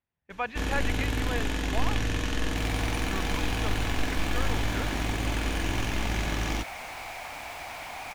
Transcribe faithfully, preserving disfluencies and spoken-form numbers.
If I just had to get you in swap, to remove some external dirt.